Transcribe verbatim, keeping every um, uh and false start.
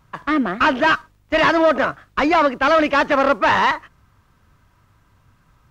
ஆமா அதான் சரி அது போட்டோம். ஐயாவுக்கு தலைவலி காய்ச்ச வர்றப்ப